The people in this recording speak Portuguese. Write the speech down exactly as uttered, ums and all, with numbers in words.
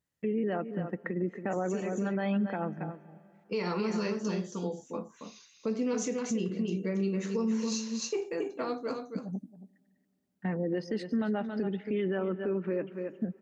Prioridade, portanto, acredito que ela agora que manda em casa. É, mas é tão fofa. Continua a ser pequenininho, para mim, nas fotos. Ai, meu Deus, tens que me mandar fotografias dela para eu ver.